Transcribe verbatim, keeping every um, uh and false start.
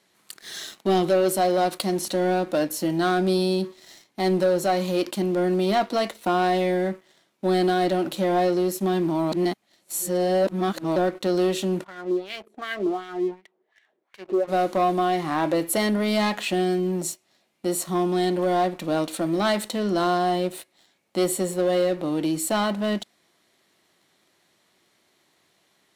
Well, those I love can stir up a tsunami, and those I hate can burn me up like fire. When I don't care, I lose my moral. My dark delusion permeates my mind. To give up all my habits and reactions. This homeland where I've dwelt from life to life. This is the way a bodhisattva